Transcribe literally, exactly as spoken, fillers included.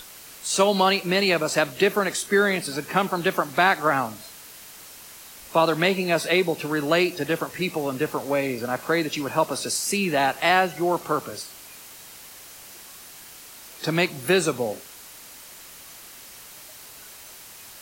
So many, many of us have different experiences and come from different backgrounds. Father, making us able to relate to different people in different ways. And I pray that you would help us to see that as your purpose. To make visible